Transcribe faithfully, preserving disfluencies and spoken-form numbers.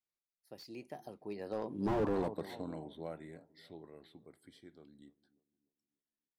Facilita al cuidador moure la persona usuària sobre la superfície del llit.